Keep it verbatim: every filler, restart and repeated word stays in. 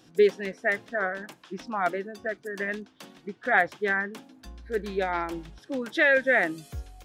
business sector, the small business sector, then the crash guard for the um, school children.